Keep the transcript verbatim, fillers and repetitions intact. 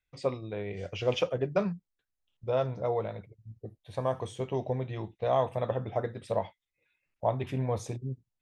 مسلسل آه، اشغال شقه جدا. ده من الاول يعني كده. كنت سامع قصته كوميدي وبتاع، فانا بحب الحاجات دي بصراحه. وعندك فيه الممثلين.